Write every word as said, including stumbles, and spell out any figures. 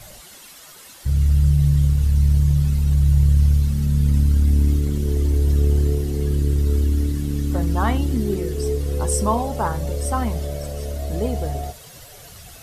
For nine years, a small band of scientists labored